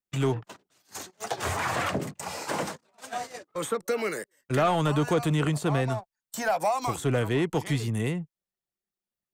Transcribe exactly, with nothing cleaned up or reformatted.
Là, on a de quoi tenir une semaine. Pour se laver, pour cuisiner.